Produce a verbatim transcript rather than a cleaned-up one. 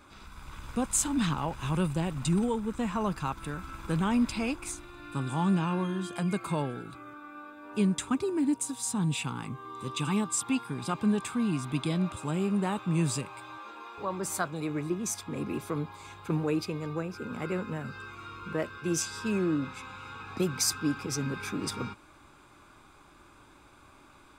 But somehow, out of that duel with the helicopter, the nine takes, the long hours, and the cold. In twenty minutes of sunshine, the giant speakers up in the trees begin playing that music. One was suddenly released, maybe, from, from waiting and waiting, I don't know. But these huge, big speakers in the trees were